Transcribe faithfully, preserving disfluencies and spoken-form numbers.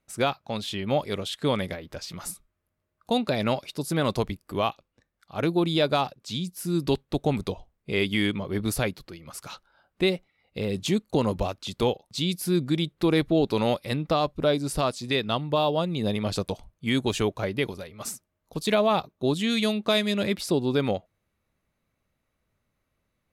ますが、今週もよろしくお願いいたします。今回の一つ目のトピックは、アルゴリアが ジーツードットコム という、まあ、ウェブサイトといいますか。で、えー、じゅっこのバッジと ジーツー グリッドレポートのエンタープライズサーチでナンバーワンになりましたというご紹介でございます。こちらはごじゅうよんかいめのエピソードでも